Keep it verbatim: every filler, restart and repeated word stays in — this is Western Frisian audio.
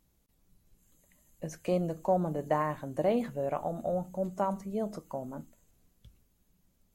It kin de kommende dagen dreech wurde om oan kontant jild te kommen.